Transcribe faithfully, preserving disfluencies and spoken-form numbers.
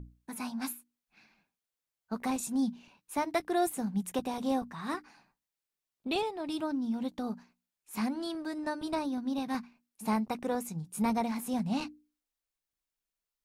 ございます。お返しにサンタクロースを見つけてあげようか。例の理論によると、さんにんぶんの未来を見ればサンタクロースにつながるはずよね。